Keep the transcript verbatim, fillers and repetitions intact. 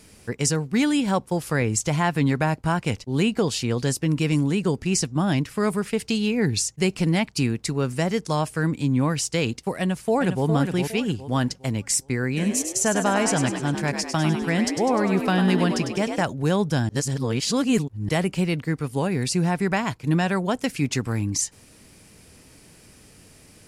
is a really helpful phrase to have in your back pocket. Legal Shield has been giving legal peace of mind for over fifty years. They connect you to a vetted law firm in your state for an affordable, an affordable monthly fee. Affordable. Want an experienced set of eyes on a contract's fine print? Or you finally want to get that will done? This is a dedicated group of lawyers who have your back, no matter what the future brings.